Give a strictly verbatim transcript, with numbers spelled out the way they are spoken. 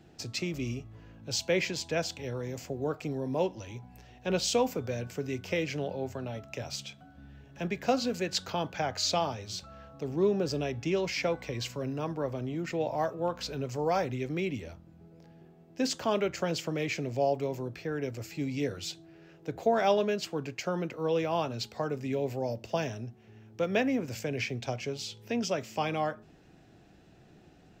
a T V, a spacious desk area for working remotely, and a sofa bed for the occasional overnight guest. And because of its compact size, the room is an ideal showcase for a number of unusual artworks and a variety of media. This condo transformation evolved over a period of a few years. The core elements were determined early on as part of the overall plan, but many of the finishing touches, things like fine art,